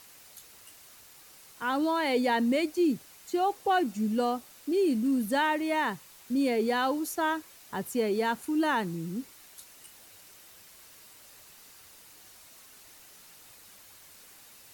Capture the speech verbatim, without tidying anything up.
Àwọn ẹ̀yà méjì tí ó pọ̀ jù lọ ní ìlú Zaria ni ẹ̀yà Hausa àti ẹ̀yà Fulani.